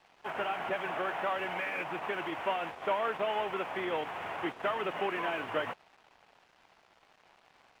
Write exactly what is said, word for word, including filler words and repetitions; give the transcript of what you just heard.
I'm Kevin Burkhardt, and man, is this going to be fun. Stars all over the field. We start with the forty-niners, Greg.